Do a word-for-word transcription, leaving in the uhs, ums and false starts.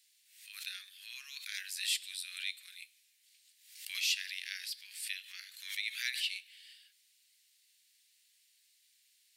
آدم‌ها رو ارزش گذاری کنیم، با شریعت، با فقه و احکام بگیم هر کی